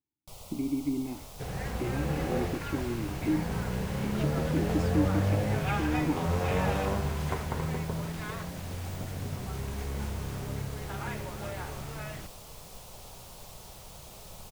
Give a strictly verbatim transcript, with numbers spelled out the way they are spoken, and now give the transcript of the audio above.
biribina era nga ekiwundu ekikopo ekisooka kya kacooli.